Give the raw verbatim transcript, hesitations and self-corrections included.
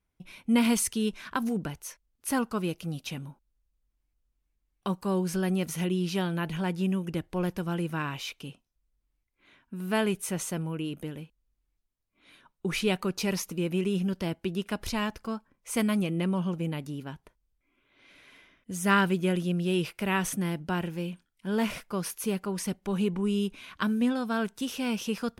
nehezký a vůbec celkově k ničemu. Okouzleně vzhlížel nad hladinu, kde poletovaly vášky. Velice se mu líbily. Už jako čerstvě vylíhnuté pidi kapřátko se na ně nemohl vynadívat. Záviděl jim jejich krásné barvy, lehkost, s jakou se pohybují, a miloval tiché chichoty